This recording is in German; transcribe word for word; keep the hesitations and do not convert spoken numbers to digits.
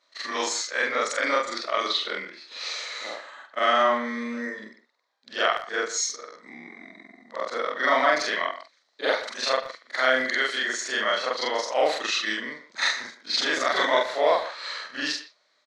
Plus ändert, es ändert sich alles ständig. Ja, ähm, ja jetzt, ähm, warte, genau mein Thema. Ja. Ich habe kein griffiges Thema, ich habe sowas aufgeschrieben. Ich lese einfach mal vor, wie ich